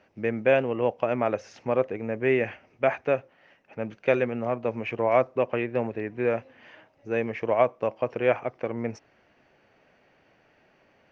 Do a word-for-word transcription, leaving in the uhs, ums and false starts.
بنبان واللي هو قائم على استثمارات أجنبية بحتة. احنا بنتكلم النهاردة في مشروعات طاقة جديدة ومتجددة زي مشروعات طاقات رياح أكتر من